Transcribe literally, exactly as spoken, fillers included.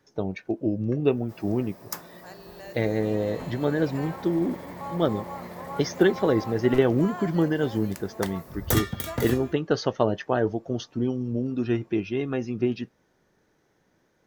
Então, tipo, o mundo é muito único, é, de maneiras muito. Mano, é estranho falar isso, mas ele é único de maneiras únicas também, porque ele não tenta só falar, tipo, ah, eu vou construir um mundo de R P G, mas em vez de